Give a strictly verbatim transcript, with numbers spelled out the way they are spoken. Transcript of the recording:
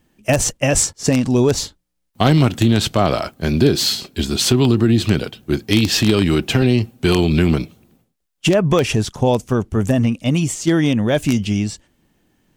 S S Saint Louis. I'm Martin Espada, and this is the Civil Liberties Minute with A C L U attorney Bill Newman. Jeb Bush has called for preventing any Syrian refugees